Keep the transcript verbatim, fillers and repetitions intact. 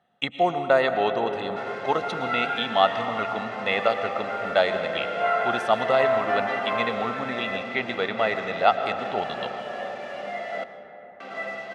ഇപ്പോൾ ഉണ്ടായ ബോധോദയം കുറച്ചു മുന്നേ ഈ മാധ്യമങ്ങൾക്കും നേതാക്കൾക്കും ഉണ്ടായിരുന്നെങ്കിൽ ഒരു സമുദായം മുഴുവൻ ഇങ്ങനെ മുൾമുനയിൽ നിൽക്കേണ്ടി വരുമായിരുന്നില്ല എന്ന് തോന്നുന്നു.